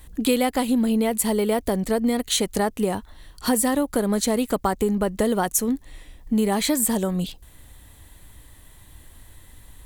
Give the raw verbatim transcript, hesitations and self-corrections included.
गेल्या काही महिन्यांत झालेल्या तंत्रज्ञान क्षेत्रातल्या हजारो कर्मचारी कपातींबद्दल वाचून निराशच झालो मी.